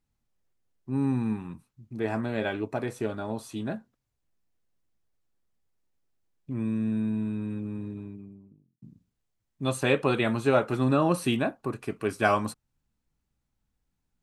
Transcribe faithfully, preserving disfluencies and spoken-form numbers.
Mm, déjame ver algo parecido a una bocina. Mm, no sé, podríamos llevar pues una bocina, porque pues ya vamos.